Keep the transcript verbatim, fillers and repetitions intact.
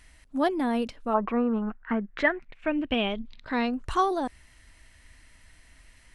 One night, while dreaming, I jumped from the bed, crying, "Paula!"